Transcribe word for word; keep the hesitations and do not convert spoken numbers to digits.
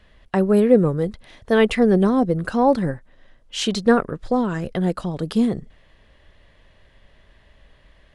I waited a moment, then I turned the knob and called her. She did not reply, and I called again.